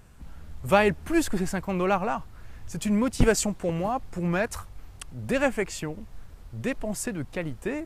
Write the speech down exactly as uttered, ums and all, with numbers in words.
valent plus que ces cinquante dollars là. C'est une motivation pour moi pour mettre des réflexions, des pensées de qualité